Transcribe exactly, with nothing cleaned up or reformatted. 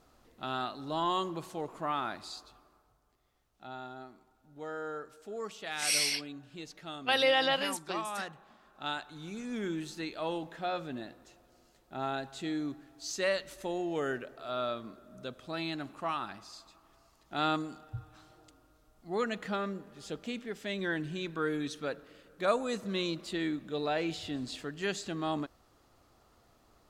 uh, long before Christ, uh, were foreshadowing his coming. Qual era la risposta? God uh, used the old covenant uh, to set forward um, the plan of Christ. Um, we're going to come, so keep your finger in Hebrews, but go with me to Galatians for just a moment.